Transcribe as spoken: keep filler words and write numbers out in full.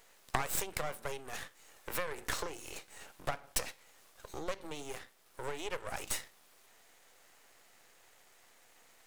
I think I've been uh, very clear, but uh, let me uh, reiterate.